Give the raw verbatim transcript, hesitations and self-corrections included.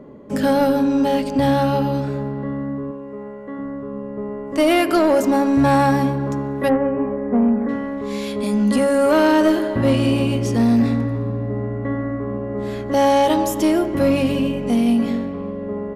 Come back now. There goes my mind racing, and you are the reason that I'm still breathing.